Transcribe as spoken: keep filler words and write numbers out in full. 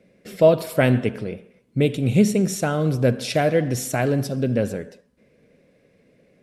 fought frantically, making hissing sounds that shattered the silence of the desert.